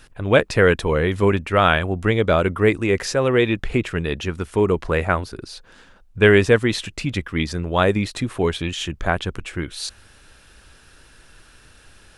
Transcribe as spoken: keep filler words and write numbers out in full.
and wet territory voted dry will bring about a greatly accelerated patronage of the photoplay houses. There is every strategic reason why these two forces should patch up a truce.